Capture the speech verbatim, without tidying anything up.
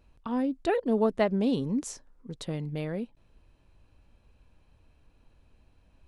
"I don't know what that means," returned Mary.